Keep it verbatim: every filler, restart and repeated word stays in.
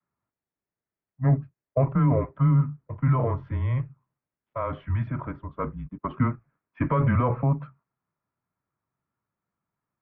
Donc, on peut, on peut, on peut leur enseigner à assumer cette responsabilité parce que c'est pas de leur faute.